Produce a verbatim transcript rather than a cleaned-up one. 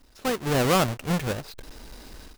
slightly ironic interest.